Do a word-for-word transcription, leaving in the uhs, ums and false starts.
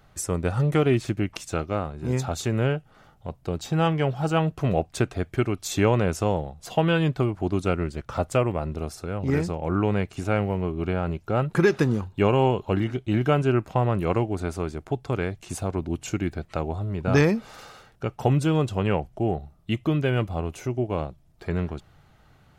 있었는데 한겨레 이십일 기자가 이제 예. 자신을 어떤 친환경 화장품 업체 대표로 지원해서 서면 인터뷰 보도자료를 이제 가짜로 만들었어요. 예. 그래서 언론에 기사 연관을 의뢰하니까 그랬더니요. 여러 일간지를 포함한 여러 곳에서 이제 포털에 기사로 노출이 됐다고 합니다. 네. 그러니까 검증은 전혀 없고 입금되면 바로 출고가 되는 거죠.